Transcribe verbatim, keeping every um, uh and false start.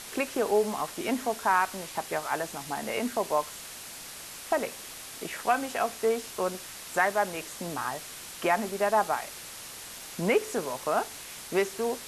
Klick hier oben auf die Infokarten. Ich habe dir auch alles nochmal in der Infobox verlinkt. Ich freue mich auf dich und sei beim nächsten Mal gerne wieder dabei. Nächste Woche wirst du